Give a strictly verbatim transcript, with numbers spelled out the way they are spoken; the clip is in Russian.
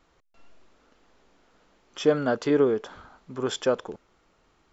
чем натирают брусчатку